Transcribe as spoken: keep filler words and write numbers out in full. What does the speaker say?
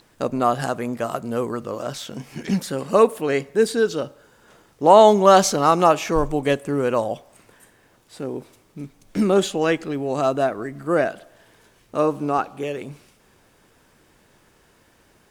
of not having God over the lesson. So hopefully, this is a long lesson. I'm not sure if we'll get through it all. So most likely we'll have that regret of not getting